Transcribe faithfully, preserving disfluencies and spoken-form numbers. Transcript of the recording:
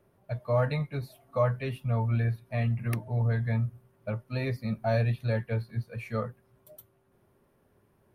According to Scottish novelist Andrew O'Hagan, her place in Irish letters is assured.